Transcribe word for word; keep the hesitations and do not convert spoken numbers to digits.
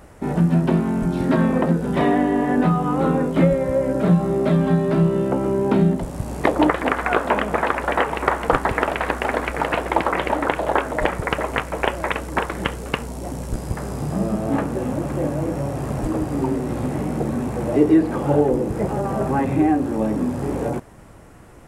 It is cold. My hands are like